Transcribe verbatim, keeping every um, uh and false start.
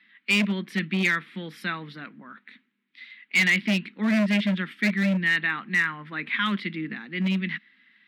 able to be our full selves at work. And I think organizations are figuring that out now of like how to do that. And even